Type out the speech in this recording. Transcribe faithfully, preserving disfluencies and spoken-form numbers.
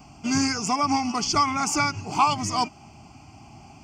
اللي ظلمهم بشار الأسد وحافظ